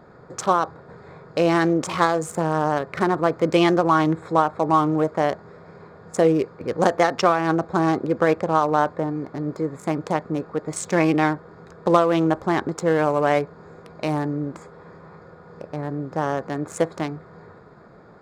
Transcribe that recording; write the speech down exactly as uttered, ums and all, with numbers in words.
top and has uh, kind of like the dandelion fluff along with it. So you, you let that dry on the plant, you break it all up and, and do the same technique with the strainer, blowing the plant material away and, and uh, then sifting.